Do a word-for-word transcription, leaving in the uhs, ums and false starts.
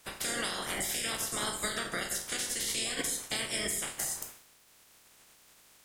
nocturnal and feed on small vertebrates, crustaceans, and insects.